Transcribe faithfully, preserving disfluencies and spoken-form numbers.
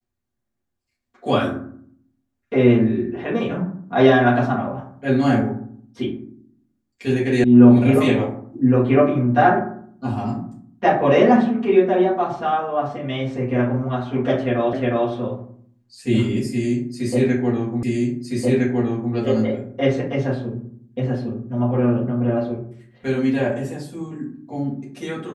¿Cuál? El, el mío, allá en la casa nueva. El nuevo. Sí. ¿Qué te quería? Lo Me quiero, refiero. lo quiero pintar. Ajá. ¿Te acordé del azul que yo te había pasado hace meses, que era como un azul cacheroso? Sí, sí, sí, sí, Es, recuerdo. com- Sí, sí, sí, es- recuerdo e- e- completamente. ese, ese azul. Ese azul. No me acuerdo el nombre del azul. Pero mira, ese azul, ¿con qué otro